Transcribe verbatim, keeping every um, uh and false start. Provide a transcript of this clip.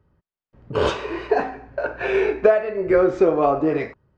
That didn't go so well, did it?